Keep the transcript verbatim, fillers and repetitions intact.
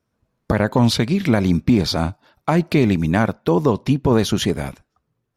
Para conseguir la limpieza hay que eliminar todo tipo de suciedad.